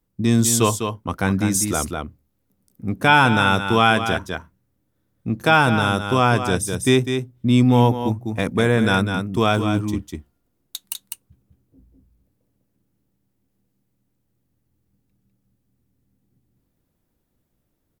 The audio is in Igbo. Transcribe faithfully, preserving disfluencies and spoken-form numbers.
dị nsọ maka ndị Islam. Nke a na-atụ aja Nke a na-atụ aja site n'ime ọkụ, ekpere na ntụgharị uche.